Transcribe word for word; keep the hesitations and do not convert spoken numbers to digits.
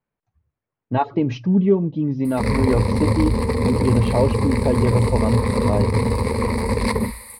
Nach dem Studium ging sie nach New York City, um ihre Schauspielkarriere voranzutreiben.